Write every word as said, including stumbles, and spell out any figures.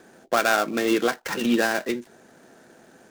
para medir la calidad en